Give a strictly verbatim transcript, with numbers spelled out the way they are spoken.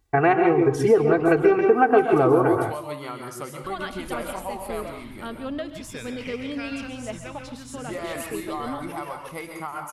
Canarios, decía, una, prácticamente una calculadora. Um, you'll notice that when they go in in the evening, they're focused on that.